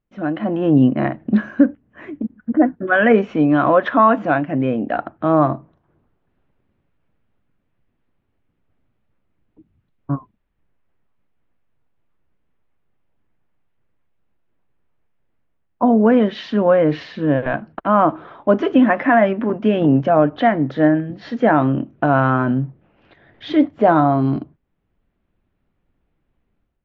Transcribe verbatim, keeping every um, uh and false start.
喜欢看电影哎，你喜欢看什么类型啊？我超喜欢看电影的。嗯嗯，哦，我也是，我也是。嗯，我最近还看了一部电影叫《战争》，是讲，嗯、是讲